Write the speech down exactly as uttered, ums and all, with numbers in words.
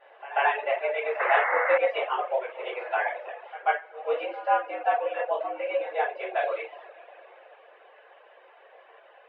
তার আমি দেখাতে গেছি হেল্প করতে গেছি আমার পকেট থেকে কিছু টাকা গেছে বাট ওই জিনিসটা চিন্তা করলে প্রথম থেকে যদি আমি চিন্তা করি